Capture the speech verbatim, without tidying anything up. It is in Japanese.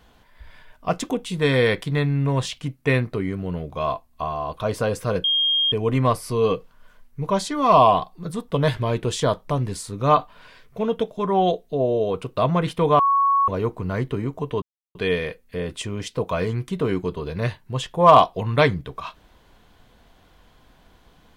あちこちで記念の式典というものが開催されております。昔はずっとね、毎年あったんですが、このところ、ちょっとあんまり人が良くないということで、えー、中止とか延期ということでね、もしくはオンラインとか、